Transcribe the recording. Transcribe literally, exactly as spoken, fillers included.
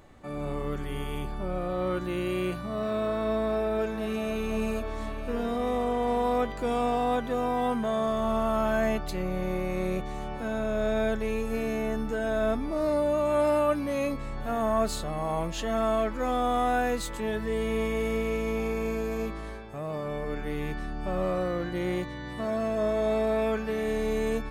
Holy, holy, holy, Lord God Almighty, early in the morning our song shall rise to thee. Holy, holy, holy,